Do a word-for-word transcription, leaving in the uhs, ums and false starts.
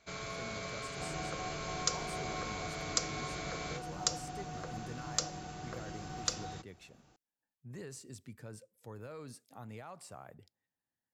Criminal justice system, also like most countries, there's a lot of stigma and denial regarding the issue of addiction. This is because for those on the outside,